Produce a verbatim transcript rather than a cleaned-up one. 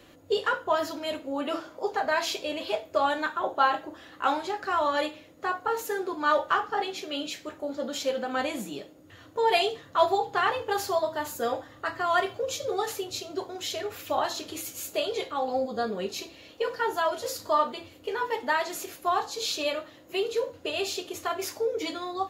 E após o mergulho, o Tadashi ele retorna ao barco, onde a Kaori está passando mal aparentemente por conta do cheiro da maresia. Porém, ao voltarem para sua locação, a Kaori continua sentindo um cheiro forte que se estende ao longo da noite e o casal descobre que na verdade esse forte cheiro vem de um peixe que estava escondido no local.